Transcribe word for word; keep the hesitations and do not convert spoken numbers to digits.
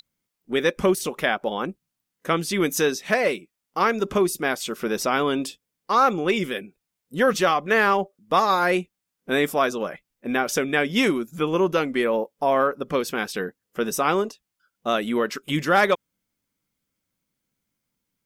with a postal cap on, comes to you and says, hey, I'm the postmaster for this island. I'm leaving. Your job now. Bye. And then he flies away. And now, so now you, the little dung beetle, are the postmaster for this island. Uh, you are, you drag a